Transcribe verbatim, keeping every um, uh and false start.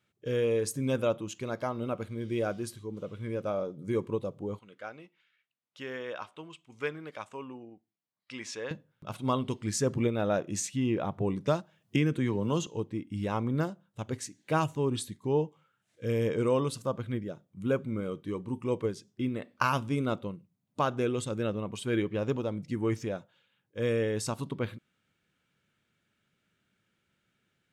ε, στην έδρα τους και να κάνουν ένα παιχνίδι αντίστοιχο με τα παιχνίδια τα δύο πρώτα που έχουν κάνει. Και αυτό όμως που δεν είναι καθόλου κλισέ, αυτό μάλλον το κλισέ που λένε αλλά ισχύει απόλυτα, είναι το γεγονός ότι η άμυνα θα παίξει καθοριστικό ε, ρόλο σε αυτά τα παιχνίδια. Βλέπουμε ότι ο Μπρουκ Λόπες είναι αδύνατον, παντελώς αδύνατον να προσφέρει οποιαδήποτε αμυντική βοήθεια ε, σε αυτό το παιχνίδι.